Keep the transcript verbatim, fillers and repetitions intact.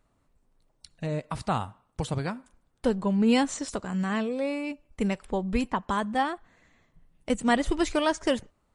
Ε, αυτά. Πώς τα πήγα? Το εγκομίασες στο κανάλι, την εκπομπή, τα πάντα. Έτσι, μ' αρέσει που είπες κιόλας, ξέρεις,